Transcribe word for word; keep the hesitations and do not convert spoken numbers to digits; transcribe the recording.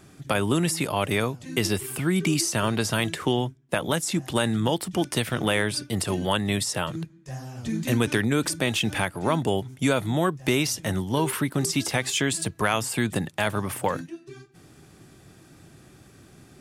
by Lunacy Audio is a three D sound design tool that lets you blend multiple different layers into one new sound. And with their new expansion pack Rumble, you have more bass and low-frequency textures to browse through than ever before.